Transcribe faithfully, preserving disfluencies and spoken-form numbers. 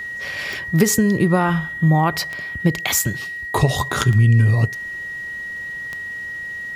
Wissen über Mord mit Essen. Kochkrimi-Nerd.